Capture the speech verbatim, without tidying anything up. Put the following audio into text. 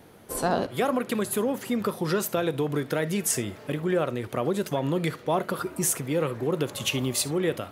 Ярмарки мастеров в Химках уже стали доброй традицией. Регулярно их проводят во многих парках и скверах города в течение всего лета.